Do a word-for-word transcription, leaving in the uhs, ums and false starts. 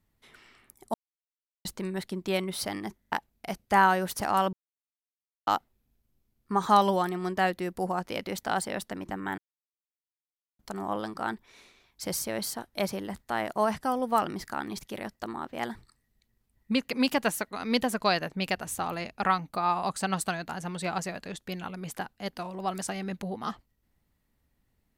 Olen myöskin tiennyt sen, että että tämä on just se albumi, mä haluan, niin mun täytyy puhua tietyistä asioista, mitä mä en ottanut ollenkaan sessioissa esille tai ole ehkä ollut valmiskaan niistä kirjoittamaan vielä. Mikä, mikä tässä, mitä sä koet, että mikä tässä oli rankkaa? Onko sä nostanut jotain semmoisia asioita just pinnalle, mistä et ole ollut valmis aiemmin puhumaan?